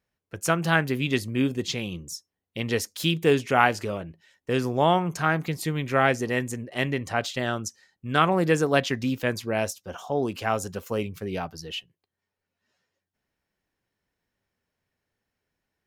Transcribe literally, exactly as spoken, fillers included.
But sometimes if you just move the chains and just keep those drives going, those long time-consuming drives that ends in, end in touchdowns, not only does it let your defense rest, but holy cow, is it deflating for the opposition.